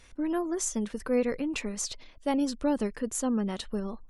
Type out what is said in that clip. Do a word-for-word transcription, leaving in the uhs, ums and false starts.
Renaud listened with greater interest than his brother could summon at will.